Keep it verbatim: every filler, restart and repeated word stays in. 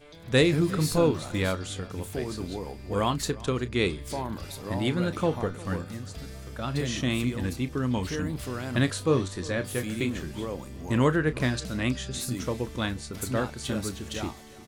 They who composed the outer circle of faces were on tiptoe to gaze, and even the culprit for an instant forgot his shame in a deeper emotion and exposed his abject features in order to cast an anxious and troubled glance at the dark assemblage of sheep.